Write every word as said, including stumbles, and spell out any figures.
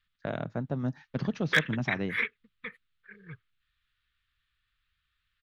ف- فانت ما, ما تاخدش وصيات من ناس عاديه.